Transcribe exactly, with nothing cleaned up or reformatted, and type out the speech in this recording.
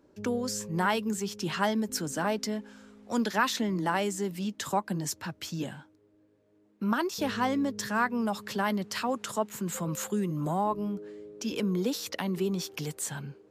Stoß neigen sich die Halme zur Seite und rascheln leise wie trockenes Papier. Manche Halme tragen noch kleine Tautropfen vom frühen Morgen, die im Licht ein wenig glitzern.